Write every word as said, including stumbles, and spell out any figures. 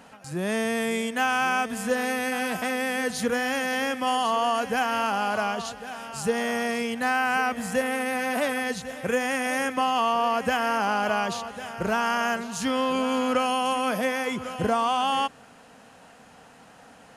زینب ز هجر مادرش، زینب ز هجر مادرش رنجور و حیران